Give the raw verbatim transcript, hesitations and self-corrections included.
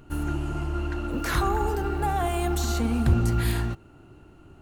Cold and I am shamed.